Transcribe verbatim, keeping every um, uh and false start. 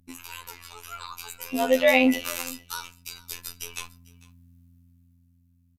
Another drink.